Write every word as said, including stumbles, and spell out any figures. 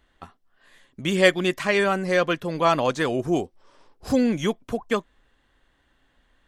미 해군이 타이완 해협을 통과한 어제 오후 훅 육 폭격